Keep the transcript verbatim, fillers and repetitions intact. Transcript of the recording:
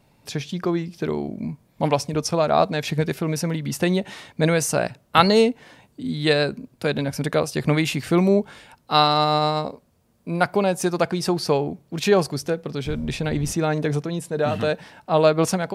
třeštíkový, kterou mám vlastně docela rád, ne všechny ty filmy se mi líbí stejně. Jmenuje se Anny, je to jeden, jak jsem říkal, z těch novějších filmů a nakonec je to takový sousou. Určitě ho zkuste, protože když je na i vysílání, tak za to nic nedáte, mm-hmm. ale byl jsem jako